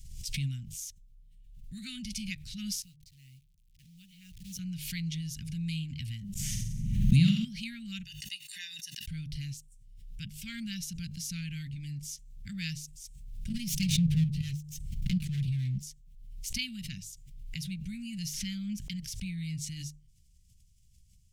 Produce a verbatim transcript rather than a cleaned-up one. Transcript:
few months. We're going to take a close look today at what happens on the fringes of the main events. We all hear a lot about the big crowds at the protests, but far less about the side arguments, arrests, police station protests, and court hearings. Stay with us as we bring you the sounds and experiences